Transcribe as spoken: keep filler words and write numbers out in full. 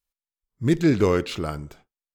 Mitteldeutschland